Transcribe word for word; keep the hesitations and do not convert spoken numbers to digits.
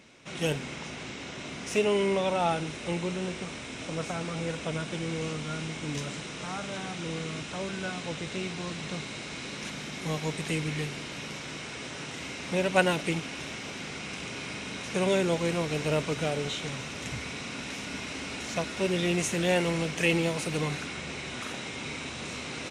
Yan. Kasi nung nakaraan, ang gulo nito. Sama-sama ang hirap hanapin yung mga gamit, yung mga sakara, mga tawla, coffee table, ito. Mga coffee table yan. Hirap hanapin. Pero ngayon okay na, ganda na pagka-arrange niya. Sakto, nilinis nila yan nung nag-training ako sa Damam.